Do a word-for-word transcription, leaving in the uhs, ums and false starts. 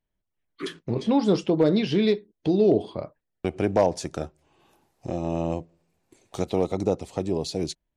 Вот нужно, чтобы они жили плохо. Прибалтика, которая когда-то входила в Советский